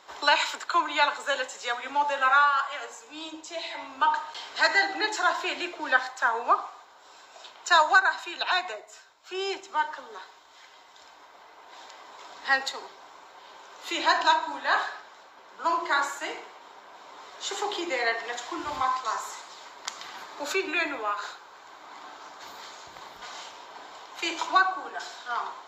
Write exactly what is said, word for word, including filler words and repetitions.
الله يحفظكم ليا الغزالات ديالي، موديل رائع زوين تيحمق. هذا البنات راه فيه لي كولور حتى هو حتى هو راه فيه العدد فيه تبارك الله. هانتوما فيه هاد لا كولور بلون كاسي، شوفوا كي دايره البنات كله ماطلاس، وفيه لو نوار، فيه ثلاثة كولور. ها